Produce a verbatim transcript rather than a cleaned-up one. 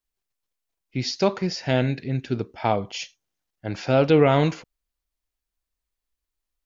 He stuck his hand into the pouch and felt around for